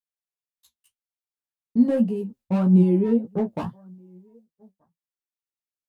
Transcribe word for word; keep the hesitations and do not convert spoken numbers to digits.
Nne gị ọ na-ere ụkwa?